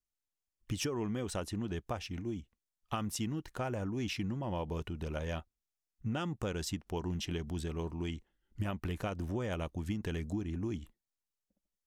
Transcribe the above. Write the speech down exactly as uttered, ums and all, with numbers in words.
Piciorul meu s-a ținut de pașii lui. Am ținut calea lui și nu m-am abătut de la ea. N-am părăsit poruncile buzelor lui. Mi-am plecat voia la cuvintele gurii lui.